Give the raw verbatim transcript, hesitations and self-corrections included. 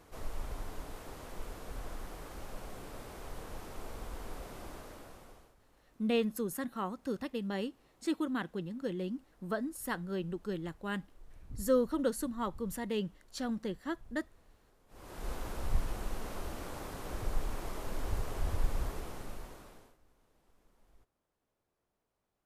Nên dù gian khó thử thách đến mấy, trên khuôn mặt của những người lính vẫn rạng ngời nụ cười lạc quan. Dù không được sum họp cùng gia đình trong thời khắc đất